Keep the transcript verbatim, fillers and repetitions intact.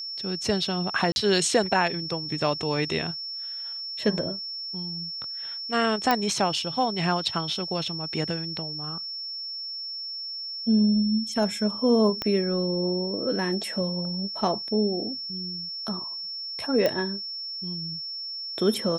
就健身还是现代运动比较多一点。嗯是的。嗯，那在你小时候，你还有尝试过什么别的运动吗？嗯，小时候比如篮球、跑步，嗯哦，跳远。嗯